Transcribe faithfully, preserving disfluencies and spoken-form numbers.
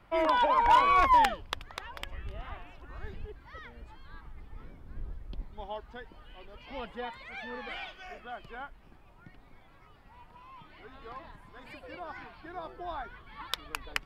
Oh, Come on, Harp, take. Oh, that's Come on, Jack. Let's move it back. Get back, Jack. There you go. Mason, get off him. Get off wide.